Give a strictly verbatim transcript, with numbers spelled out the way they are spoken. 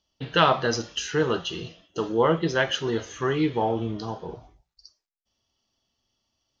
Dubbed as a trilogy, the work is actually a three-volume novel.